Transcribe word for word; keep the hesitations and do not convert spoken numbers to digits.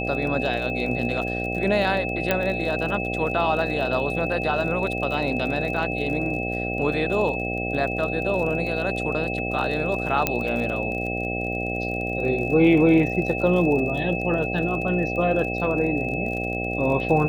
तभी मज़ा आएगा गेम खेलने का। क्योंकि ना यार पीछे मैंने लिया था ना, छोटा वाला लिया था, उसमें तो ज़्यादा मेरे को कुछ पता नहीं था। मैंने कहा गेमिंग वो दे दो, लैपटॉप दे दो, उन्होंने क्या करा छोटा सा चिपका दिया, मेरे को ख़राब हो गया मेरा वो। अरे वही वही इसी चक्कर में बोल रहा हूँ यार, थोड़ा सा ना अपन इस बार अच्छा वाला ही लेंगे और फ़ोन